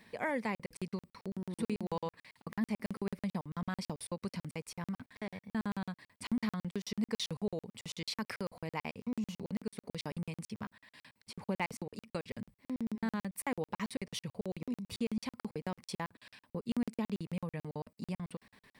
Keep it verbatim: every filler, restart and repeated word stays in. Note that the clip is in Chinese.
第二代的基督徒，嗯、所以我我刚才跟各位分享，我妈妈小时候不常在家嘛，对，那常常就是那个时候就是下课回来，嗯、就是我那个时候国小一年级嘛，回来是我一个人。嗯，那在我八岁的时候，有一天下课回到家，我因为家里没有人，我一样说